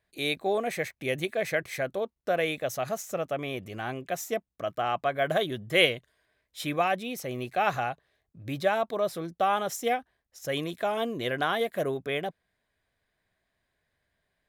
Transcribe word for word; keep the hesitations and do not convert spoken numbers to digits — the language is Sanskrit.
एकोनषष्ट्यधिकषड्शतोत्तरैकसहस्रतमे दिनाङ्कस्य प्रतापगढयुद्धे शिवाजीसैनिकाः बिजापुरसुल्तानस्य सैनिकान् निर्णायकरूपेण